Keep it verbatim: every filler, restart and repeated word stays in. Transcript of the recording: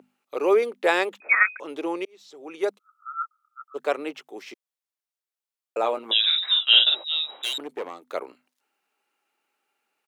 روئنگ ٹینک اندرونی سہولیت کرنٕچ کوٗشش علاوٕ پیوان کرُن